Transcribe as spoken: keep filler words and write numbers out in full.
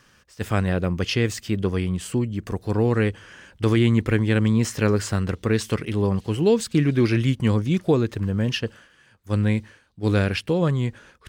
Стефан і Адам Бачевський, довоєнні судді, прокурори, довоєнні прем'єр-міністри Олександр Пристор і Леон Козловський, люди вже літнього віку, але тим не менше вони були арештовані.